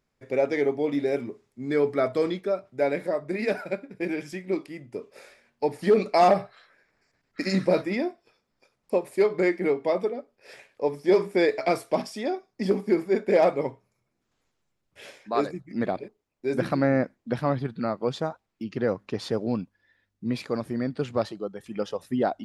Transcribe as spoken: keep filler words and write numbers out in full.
Espérate que no puedo ni leerlo. Neoplatónica de Alejandría en el siglo quinto. Opción A, Hipatía. Opción B, Cleopatra. Opción C, Aspasia. Y opción C, Teano. Es Vale, difícil, mira, ¿eh? Es difícil. déjame, déjame decirte una cosa y creo que según mis conocimientos básicos de filosofía